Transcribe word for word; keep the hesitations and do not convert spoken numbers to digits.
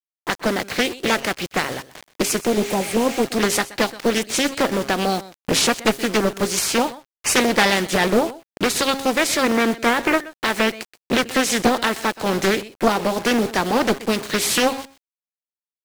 à Conakry, la capitale. Et c'était l'occasion pour tous les acteurs politiques, notamment le chef de file de l'opposition, Cellou Dalein Diallo, de se retrouver sur une même table avec le président Alpha Condé pour aborder notamment des points cruciaux